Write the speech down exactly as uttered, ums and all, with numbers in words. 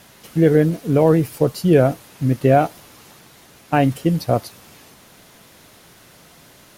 Spielerin Laurie Fortier, mit der ein Kind hat.